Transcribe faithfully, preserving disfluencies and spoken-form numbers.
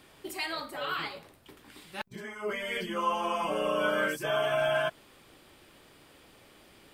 Ten will die. Do it yours.